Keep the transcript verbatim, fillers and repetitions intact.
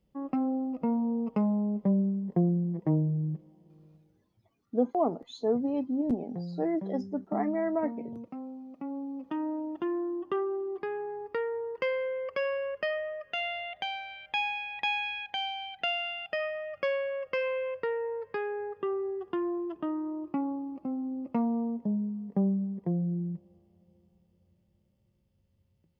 The former Soviet Union served as the primary market.